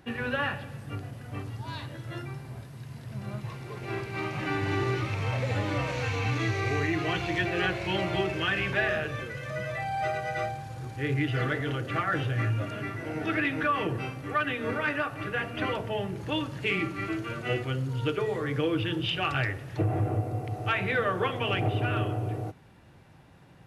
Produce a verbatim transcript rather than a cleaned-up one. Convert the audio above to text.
You do that. Oh, he wants to get to that phone booth mighty bad. Hey, he's a regular Tarzan. Look at him go, running right up to that telephone booth. He opens the door, he goes inside. I hear a rumbling sound.